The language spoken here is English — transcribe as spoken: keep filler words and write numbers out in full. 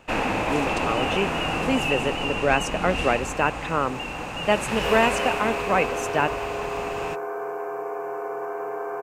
rheumatology, please visit Nebraska Arthritis dot com. That's Nebraska Arthritis dot com.